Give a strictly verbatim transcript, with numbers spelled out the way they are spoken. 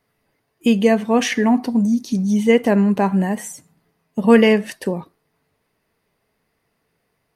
Et Gavroche l'entendit qui disait à Montparnasse: Relève-toi.